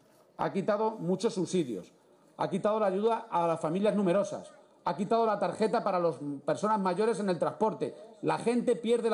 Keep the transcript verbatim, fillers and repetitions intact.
Ha quitado muchos subsidios, ha quitado la ayuda a las familias numerosas, ha quitado la tarjeta para las personas mayores en el transporte. La gente pierde la